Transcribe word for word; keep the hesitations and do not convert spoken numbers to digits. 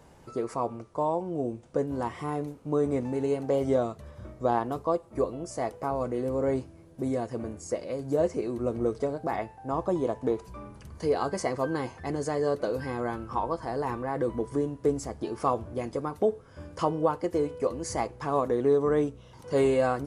Dự phòng có nguồn pin là hai mươi nghìn mi-li-am-pe-giờ và nó có chuẩn sạc Power Delivery. Bây giờ thì mình sẽ giới thiệu lần lượt cho các bạn nó có gì đặc biệt. Thì ở cái sản phẩm này, Energizer tự hào rằng họ có thể làm ra được một viên pin sạc dự phòng dành cho MacBook thông qua cái tiêu chuẩn sạc Power Delivery. Thì uh,